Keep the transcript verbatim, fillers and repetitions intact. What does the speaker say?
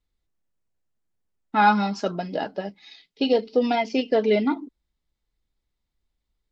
हाँ हाँ, सब बन जाता है। ठीक है, तो तुम ऐसे ही कर लेना।